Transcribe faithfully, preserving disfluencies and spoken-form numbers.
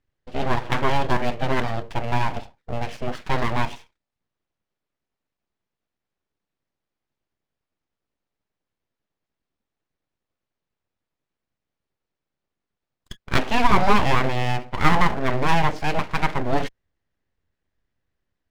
يجيبوا حاجة يقدروا يديروا للجماعي مش مجتمع نفسي. أكيد هنلاقي يعني أغلب من الفيروس أي حاجة تدوير